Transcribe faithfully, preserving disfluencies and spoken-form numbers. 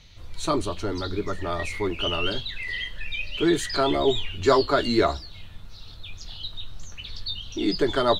sam zacząłem nagrywać na swoim kanale. To jest kanał Działka i ja. I ten kanał